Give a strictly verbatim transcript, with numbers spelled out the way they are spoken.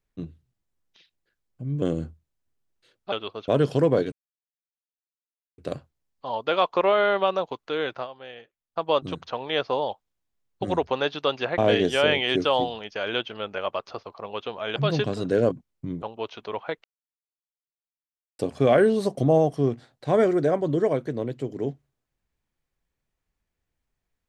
음. 한번 알려줘서 말을 좋았어. 걸어봐야겠다. 어, 내가 그럴 만한 곳들 다음에 한번 쭉 응, 정리해서 톡으로 응. 보내주던지 할게. 알겠어. 여행 오케이, 오케이. 일정 이제 알려주면 내가 맞춰서 그런 거 좀 알려, 한번 실 가서 내가 음, 정보 주도록 할게. 또 그 알려줘서 고마워. 그 다음에 그리고 내가 한번 노력할게 너네 쪽으로.